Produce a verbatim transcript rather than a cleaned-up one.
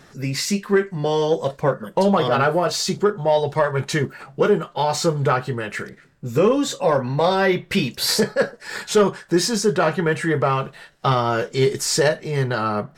The Secret Mall Apartment. Oh my um, God, I watched Secret Mall Apartment too. What an awesome documentary. Those are my peeps. So this is a documentary about, uh, it's set in uh,